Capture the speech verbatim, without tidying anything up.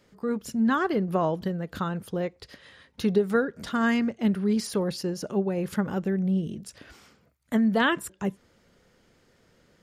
groups not involved in the conflict to divert time and resources away from other needs. And that's, I